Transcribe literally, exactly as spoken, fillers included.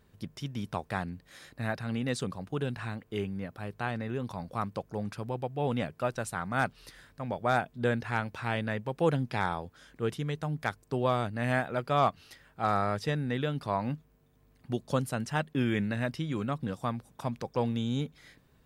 กิจที่ดีต่อกันนะฮะทั้งนี้ในส่วนของผู้เดินทางเองเนี่ยภายใต้ในเรื่องของความตกลง Travel Bubble เนี่ยก็จะสามารถต้องบอกว่าเดินทางภายใน Bubble ดังกล่าวโดยที่ไม่ต้องกักตัวนะฮะแล้วก็เช่นในเรื่องของบุคคลสัญชาติอื่นนะฮะที่อยู่นอกเหนือความความตกลงนี้